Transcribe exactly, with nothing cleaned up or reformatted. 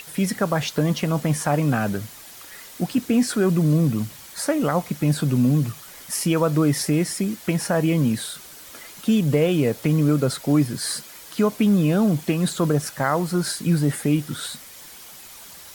física bastante e não pensar em nada. O que penso eu do mundo? Sei lá o que penso do mundo. Se eu adoecesse, pensaria nisso. Que ideia tenho eu das coisas? Que opinião tenho sobre as causas e os efeitos?